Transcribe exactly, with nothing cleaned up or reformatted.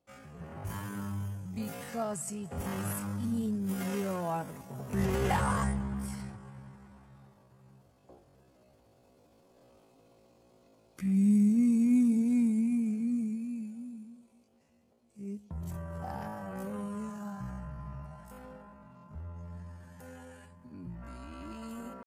Because it is in your blood. Be